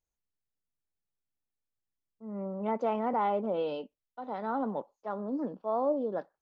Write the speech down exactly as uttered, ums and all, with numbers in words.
Ừm, Nha Trang ở đây thì có thể nói là một trong những thành phố du lịch